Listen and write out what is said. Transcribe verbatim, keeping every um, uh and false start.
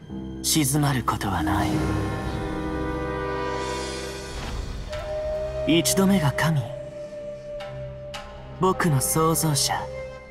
静まることはない。一度目が神、僕の創造者